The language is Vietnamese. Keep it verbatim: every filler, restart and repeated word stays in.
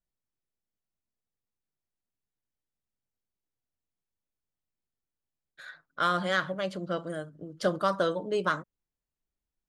Ờ, thế à, hôm nay trùng hợp ờ, chồng con tớ cũng đi vắng.